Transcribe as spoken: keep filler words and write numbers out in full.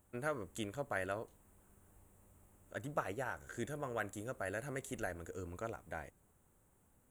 ถ้าแบบกินเข้าไปแล้วอธิบายยากคือถ้าบางวันกินเข้าไปแล้วถ้าไม่คิดอะไรมันก็เออมันก็หลับได้